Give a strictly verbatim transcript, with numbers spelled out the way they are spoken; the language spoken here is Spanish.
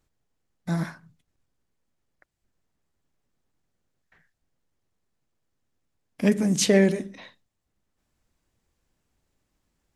Ah, es tan chévere.